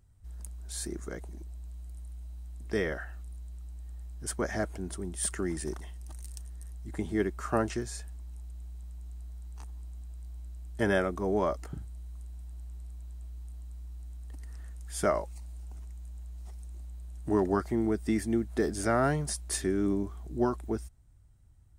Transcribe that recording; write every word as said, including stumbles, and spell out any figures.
Let's see if I can. There. That's what happens when you squeeze it. You can hear the crunches, and that'll go up. So we're working with these new designs to work with